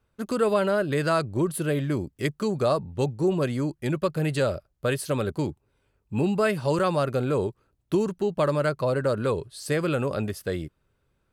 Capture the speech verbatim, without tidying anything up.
సరకు రవాణా లేదా గూడ్స్ రైళ్లు ఎక్కువగా బొగ్గు మరియు ఇనుప ఖనిజ పరిశ్రమలకు ముంబై హౌరా మార్గంలో తూర్పు, పడమర కారిడార్లో సేవలను అందిస్తాయి.